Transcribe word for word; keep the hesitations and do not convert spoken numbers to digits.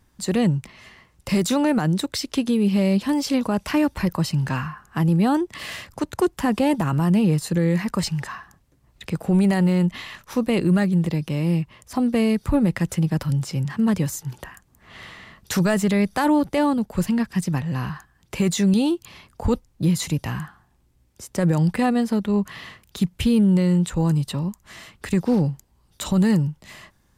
줄은 대중을 만족시키기 위해 현실과 타협할 것인가, 아니면 꿋꿋하게 나만의 예술을 할 것인가, 이렇게 고민하는 후배 음악인들에게 선배 폴 맥카트니가 던진 한마디였습니다. 두 가지를 따로 떼어놓고 생각하지 말라. 대중이 곧 예술이다. 진짜 명쾌하면서도 깊이 있는 조언이죠. 그리고 저는